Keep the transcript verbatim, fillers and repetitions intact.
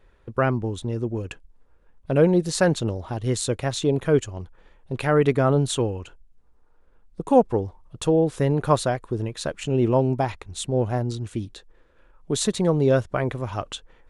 the brambles near the wood, and only the sentinel had his Circassian coat on and carried a gun and sword. The corporal, a tall, thin Cossack with an exceptionally long back and small hands and feet, was sitting on the earth bank of a hut